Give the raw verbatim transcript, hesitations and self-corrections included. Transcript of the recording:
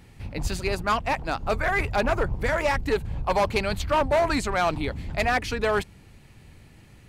In Sicily has Mount Etna, a very another very active volcano, and Stromboli's around here. And actually there are